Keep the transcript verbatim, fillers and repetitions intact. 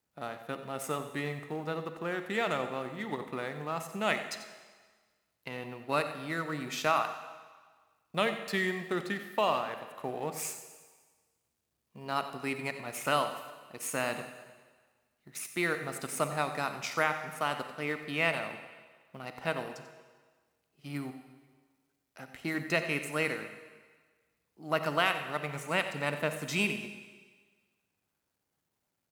I felt myself being pulled out of the player piano while you were playing last night. In what year were you shot? nineteen thirty-five, of course. Not believing it myself, I said, "Your spirit must have somehow gotten trapped inside the player piano when I pedaled. You appeared decades later, like Aladdin rubbing his lamp to manifest the genie."